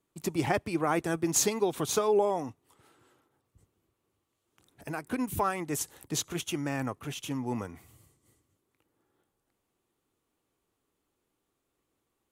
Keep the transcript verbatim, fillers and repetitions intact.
need to be happy, right? I've been single for so long. And I couldn't find this, this Christian man or Christian woman.